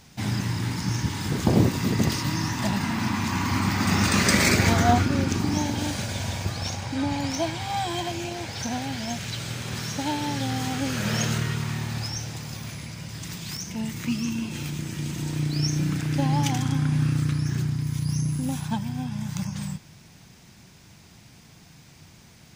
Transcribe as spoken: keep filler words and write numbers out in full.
Tapi tak mahal.